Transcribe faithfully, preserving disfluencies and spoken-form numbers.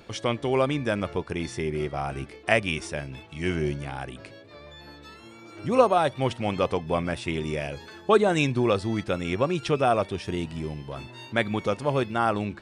Mostantól a mindennapok részévé válik, egészen jövő nyárig. Gyula báty most mondatokban meséli el, hogyan indul az új tanév a mi csodálatos régiónkban, megmutatva, hogy nálunk